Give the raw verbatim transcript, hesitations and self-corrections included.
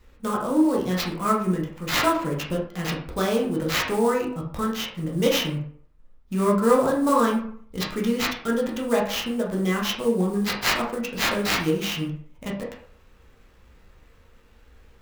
not only as an argument for suffrage, but as a play with a story, a punch, and a mission. Your Girl and Mine is produced under the direction of the National Women's Suffrage Association at the